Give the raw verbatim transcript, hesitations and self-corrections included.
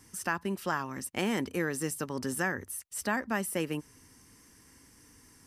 stopping flowers, and irresistible desserts. Start by saving